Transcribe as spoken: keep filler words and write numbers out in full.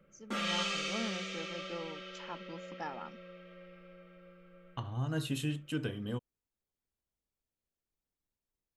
基本上很多人的学费就差不多覆盖完了。啊，那其实就等于没有